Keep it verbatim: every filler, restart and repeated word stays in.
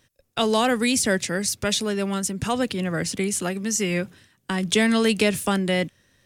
a lot of researchers, especially the ones in public universities like Mizzou, uh, generally get funded